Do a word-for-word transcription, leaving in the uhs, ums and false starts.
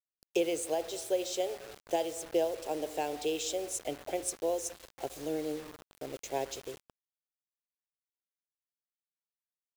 It is legislation that is built on the foundations and principles of learning from a tragedy.